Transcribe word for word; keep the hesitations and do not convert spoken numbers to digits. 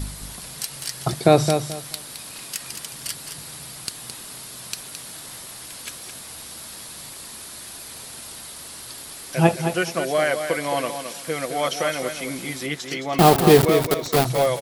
Ach krass. A traditional way of putting on a permanent wire strainer, which you can use the X T one. Okay, well,